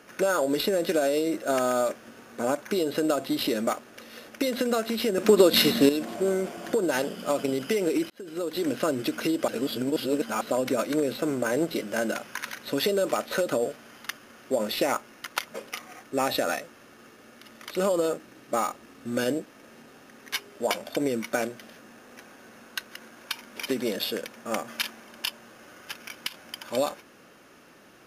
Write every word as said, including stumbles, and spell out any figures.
那我们现在就来呃把它变身到机器人吧。变身到机器人的步骤其实嗯不难啊，给你变个一次之后，基本上你就可以把这个水路石给它烧掉，因为算蛮简单的。首先呢，把车头往下拉下来，之后呢，把门往后面搬，这边也是啊，好了。